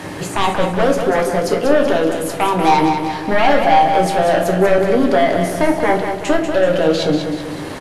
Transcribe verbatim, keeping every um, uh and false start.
recycled wastewater to irrigate its farmland. Moreover, Israel is a world leader in so-called drip irrigation.